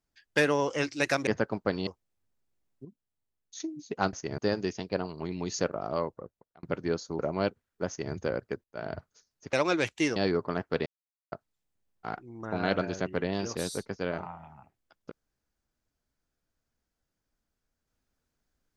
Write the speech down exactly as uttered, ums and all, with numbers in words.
pero él le cambió. Esta compañía, sí, sí, antes dicen que eran muy, muy cerrados, pues, han perdido su grama la siguiente, a ver qué tal. Si el vestido. Me ayudó con la experiencia. Ah, con una grandísima experiencia, esto que será.